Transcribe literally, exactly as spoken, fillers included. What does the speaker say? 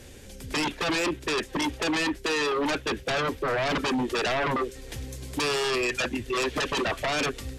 Tristemente, tristemente un atentado cobarde, miserable de las disidencias de la FARC,